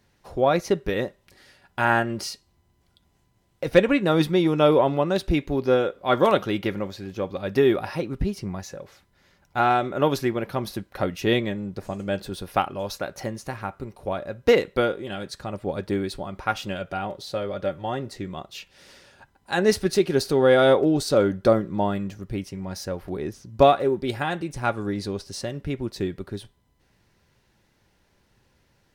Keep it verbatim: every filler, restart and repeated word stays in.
quite a bit. And if anybody knows me, you'll know I'm one of those people that, ironically, given obviously the job that I do, I hate repeating myself. Um, and obviously when it comes to coaching and the fundamentals of fat loss, that tends to happen quite a bit. But, you know, it's kind of what I do. It's what I'm passionate about. So I don't mind too much. And this particular story, I also don't mind repeating myself with. But it would be handy to have a resource to send people to, because